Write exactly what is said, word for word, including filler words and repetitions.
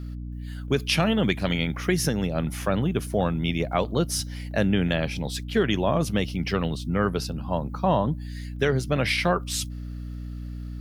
With China becoming increasingly unfriendly to foreign media outlets and new national security laws making journalists nervous in Hong Kong, there has been a sharp